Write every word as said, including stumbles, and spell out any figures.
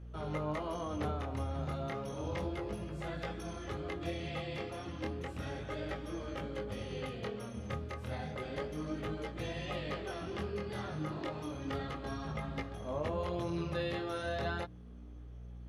नमो नमः। ओम सद्गुरुदेवं सद्गुरुदेवं सद्गुरुदेवं नमो नमः। ओम देवरा